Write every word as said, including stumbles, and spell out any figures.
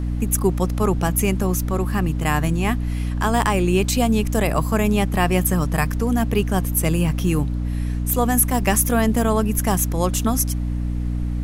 praktickú podporu pacientov s poruchami trávenia, ale aj liečia niektoré ochorenia tráviaceho traktu, napríklad celiakiu. Slovenská gastroenterologická spoločnosť